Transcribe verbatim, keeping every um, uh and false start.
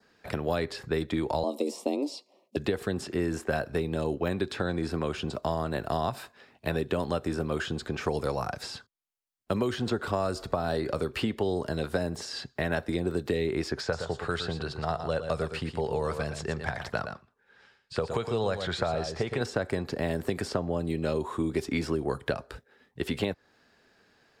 black and white. They do all of these things. The difference is that they know when to turn these emotions on and off, and they don't let these emotions control their lives. Emotions are caused by other people and events, and at the end of the day, a successful person does not let other people or events impact them. So, quick little exercise, take in a second and think of someone you know who gets easily worked up. If you can't